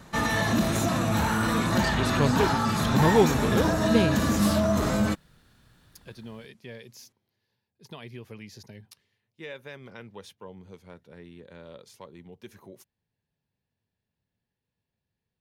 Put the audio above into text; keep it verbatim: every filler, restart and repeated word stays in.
그래서 저한테 전화가 오는 거예요? 네. I don't know. It, yeah, it's it's not ideal for Leeds now. Yeah, them and West Brom have had a uh, slightly more difficult